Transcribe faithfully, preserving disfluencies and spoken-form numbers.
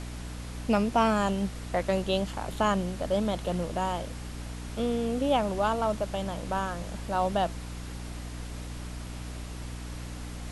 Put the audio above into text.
น้ำตาลกับกางเกงขาสั้นจะได้แมทกับหนูได้อืมพี่อยากรู้ว่าเราจะไปไหนบ้างแล้วแบบ